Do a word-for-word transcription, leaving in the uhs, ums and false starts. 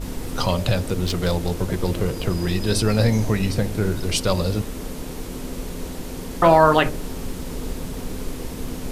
content that is available for people to, to read? Is there anything where you think there, there still isn't? Or like